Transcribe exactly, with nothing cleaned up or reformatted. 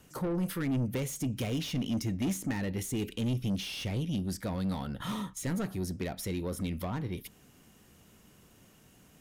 calling for an investigation into this matter to see if anything shady was going on. Sounds like he was a bit upset he wasn't invited. If